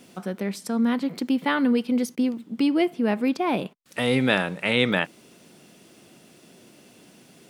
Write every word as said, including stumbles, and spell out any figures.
that there's still magic to be found and we can just be be with you every day. Amen. Amen.